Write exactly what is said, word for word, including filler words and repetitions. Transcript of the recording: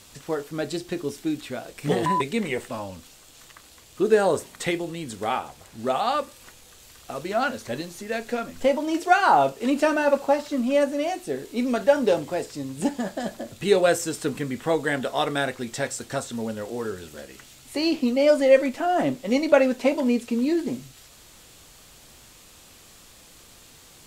support for my Just Pickles food truck. Bullshit. Give me your phone. Who the hell is Table Needs Rob? Rob? I'll be honest, I didn't see that coming. Table Needs Rob. Anytime I have a question, he has an answer. Even my dum-dum questions. The P O S system can be programmed to automatically text the customer when their order is ready. See, he nails it every time. And anybody with table needs can use him.